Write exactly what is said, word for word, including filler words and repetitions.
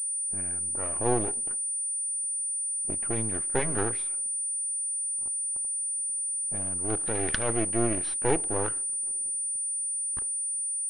and uh, hold it between your fingers, and with a heavy-duty stapler,